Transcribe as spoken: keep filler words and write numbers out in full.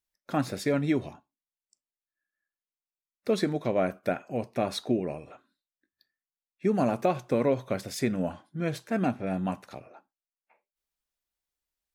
Kanssasi on Juha. Tosi mukava, että oot taas kuulolla. Jumala tahtoo rohkaista sinua myös tämän päivän matkalla.